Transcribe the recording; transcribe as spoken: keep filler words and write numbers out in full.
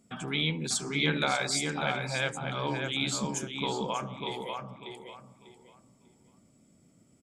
dream is realized, I have no reason to go on, go on, go on.